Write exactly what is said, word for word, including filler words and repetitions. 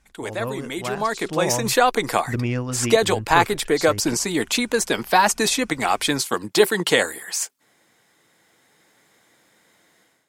with Although every major marketplace long, and shopping cart. Schedule package pickups and see your cheapest and fastest shipping options from different carriers.